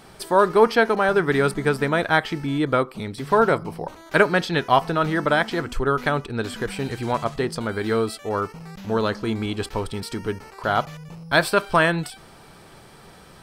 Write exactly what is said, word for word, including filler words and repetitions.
For go check out my other videos because they might actually be about games you've heard of before. I don't mention it often on here, but I actually have a Twitter account in the description if you want updates on my videos, or more likely me just posting stupid crap. I have stuff planned